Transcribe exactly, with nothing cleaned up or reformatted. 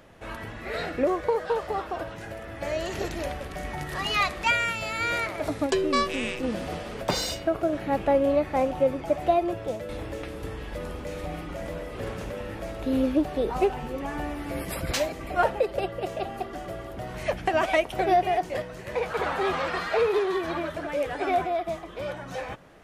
ลูกเฮ้ยเราอยากได้อ่ะจริงจริงจริงทุกคนคะตอนนี้นะคะเจลิจะแก้ไม่เก่งทีไม่เก่งอะไรกัน